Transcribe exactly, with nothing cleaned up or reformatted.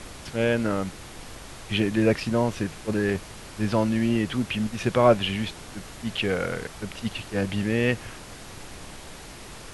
semaines. euh, J'ai des accidents, c'est pour des, des ennuis et tout. Et puis il me dit c'est pas grave, j'ai juste le petit, le petit qui est abîmé.